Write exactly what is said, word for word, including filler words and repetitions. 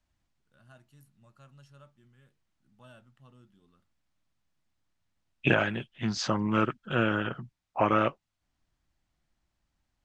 Herkes makarna şarap yemeye bayağı bir para ödüyorlar. Yani insanlar e, para